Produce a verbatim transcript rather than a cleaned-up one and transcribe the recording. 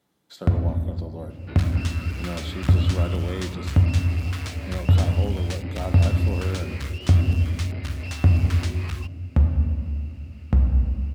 started walking with the Lord. You know, she just right away just, you know, caught hold of what God had for her. And